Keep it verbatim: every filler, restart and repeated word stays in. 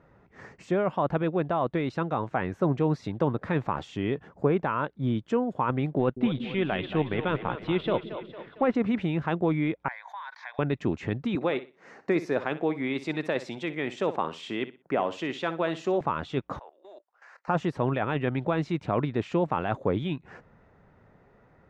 十二号，他被问到对香港反送中行动的看法时，回答以中华民国地区来说没办法接受。外界批评韩国瑜矮化台湾的主权地位。对此，韩国瑜今天在行政院受访时表示，相关说法是口误，他是从两岸人民关系条例的说法来回应。